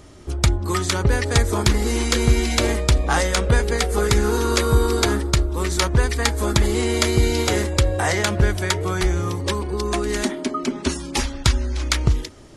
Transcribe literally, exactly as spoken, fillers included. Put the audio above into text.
Cause you're perfect for me, I am perfect for you. Cause you're perfect for me, I am perfect for you.